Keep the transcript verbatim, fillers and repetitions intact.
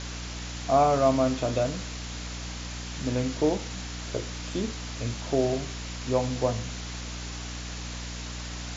R. Ramachandran, Milenko Prvacki, and Koh Yong Guan.